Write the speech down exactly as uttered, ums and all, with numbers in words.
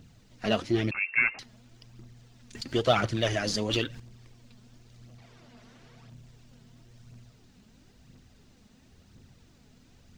على اغتنام بطاعة الله عز وجل.